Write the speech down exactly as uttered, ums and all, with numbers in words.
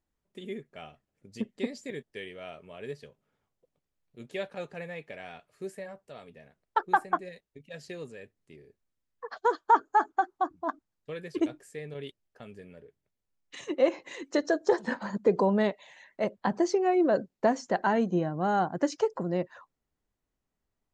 っていうか、実験してるってよりは、もうあれでしょ。浮き輪買う金ないから、風船あったわみたいな。風船で浮き輪しようぜっていう。それでしょ、学生乗り、完全なる。え、ちょ、ちょ、ちょっと待って、ごめん。え、私が今出したアイディアは、私結構ね、